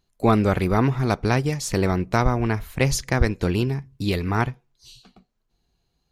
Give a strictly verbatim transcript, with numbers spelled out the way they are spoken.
Cuando arribamos a la playa se levantaba una fresca ventolina y el mar